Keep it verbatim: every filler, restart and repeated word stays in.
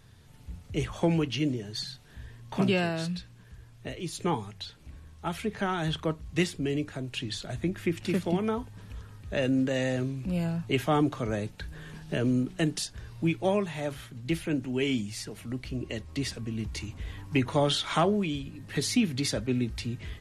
a homogeneous context. Yeah. Uh, it's not. Africa has got this many countries, I think fifty-four fifty now, and um, yeah. if I'm correct. Um, and we all have different ways of looking at disability, because how we perceive disability